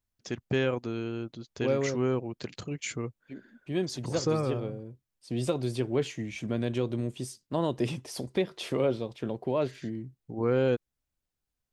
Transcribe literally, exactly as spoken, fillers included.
t'es le père de, de tel Ouais, ouais. joueur ou tel truc, tu vois. Puis, puis même, c'est C'est pour bizarre de se ça. dire, euh, euh, c'est bizarre de se dire, ouais, je suis, je suis le manager de mon fils. Non, non, t'es, t'es son père, tu vois, genre, tu l'encourages, tu. Ouais,